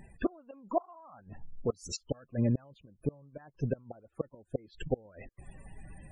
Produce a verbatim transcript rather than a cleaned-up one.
Two of them gone, was the startling announcement thrown back to them by the freckle-faced boy.